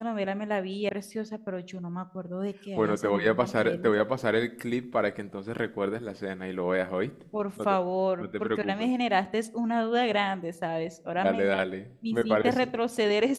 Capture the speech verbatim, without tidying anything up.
novela me la vi, es preciosa, pero yo no me acuerdo de qué había Bueno, te voy salido a en la pasar, te voy tele. a pasar el clip para que entonces recuerdes la escena y lo veas, ¿oíste? Por No te, no favor, te porque ahora me preocupes. generaste una duda grande, ¿sabes? Ahora Dale, me, dale. me Me hiciste parece. retroceder